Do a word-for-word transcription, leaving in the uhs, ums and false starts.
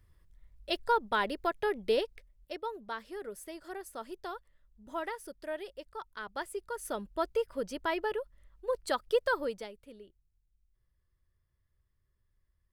ଏକ ବାଡ଼ିପଟ ଡେକ୍ ଏବଂ ବାହ୍ୟ ରୋଷେଇ ଘର ସହିତ ଭଡ଼ା ସୂତ୍ରରେ ଏକ ଆବାସିକ ସମ୍ପତ୍ତି ଖୋଜି ପାଇବାରୁ ମୁଁ ଚକିତ ହୋଇଯାଇଥିଲି।